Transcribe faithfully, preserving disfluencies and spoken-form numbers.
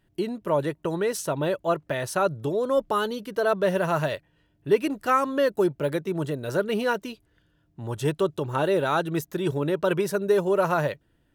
इन प्रोजेक्टों में समय और पैसा दोनों पानी की तरह बह रहा है, लेकिन काम में कोई प्रगति मुझे नज़र नहीं आती। मुझे तो तुम्हारे राजमिस्त्री होने पर भी संदेह हो रहा है।